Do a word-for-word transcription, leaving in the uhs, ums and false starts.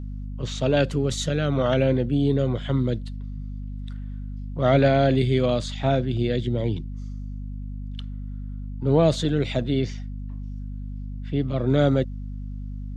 والصلاة والسلام على نبينا محمد وعلى آله وأصحابه أجمعين. نواصل الحديث في برنامج